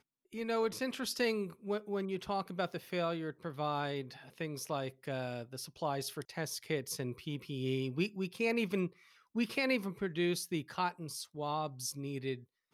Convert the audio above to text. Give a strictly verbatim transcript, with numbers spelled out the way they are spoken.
You know, it's interesting when when you talk about the failure to provide things like uh, the supplies for test kits and P P E. We we can't even we can't even produce the cotton swabs needed